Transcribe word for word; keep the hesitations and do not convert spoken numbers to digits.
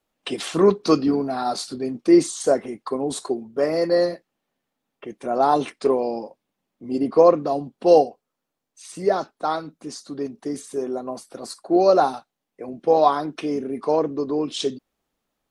che frutto di una studentessa che conosco bene, che tra l'altro mi ricorda un po' sia tante studentesse della nostra scuola e un po' anche il ricordo dolce